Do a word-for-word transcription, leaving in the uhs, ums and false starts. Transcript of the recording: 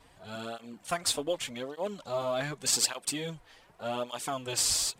Um, thanks for watching, everyone. Uh, I hope this has helped you. Um, I found this